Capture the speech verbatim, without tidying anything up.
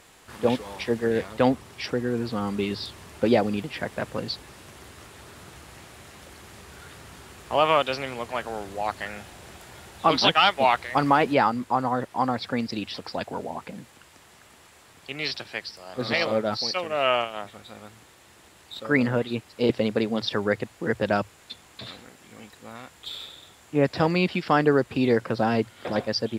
Don't trigger. Yeah. Don't trigger the zombies. But yeah, we need to check that place. I love how it doesn't even look like we're walking. It looks on, like I'm walking. On my yeah, on on our on our screens, it each looks like we're walking. He needs to fix that. There's hey, a soda. Soda. soda. Green hoodie. If anybody wants to rip it, rip it up. That. Yeah, tell me if you find a repeater, because I, like I said before.